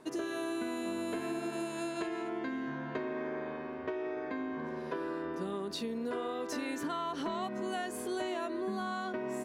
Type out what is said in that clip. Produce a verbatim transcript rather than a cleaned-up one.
Don't you notice how hopelessly I'm lost?